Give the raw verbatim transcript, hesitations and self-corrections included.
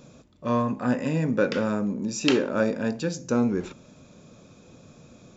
um I am but um you see I I just done with